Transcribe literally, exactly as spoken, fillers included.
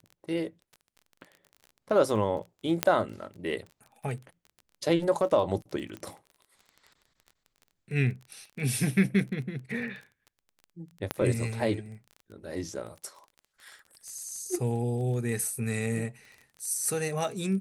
で、ただそのインターンなんで、はい。社員の方はもっといると。うん。やっぱりその体力えー、が大事だなと。そうですね。それはイン